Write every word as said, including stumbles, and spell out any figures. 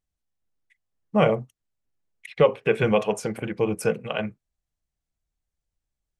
Naja, ich glaube, der Film war trotzdem für die Produzenten ein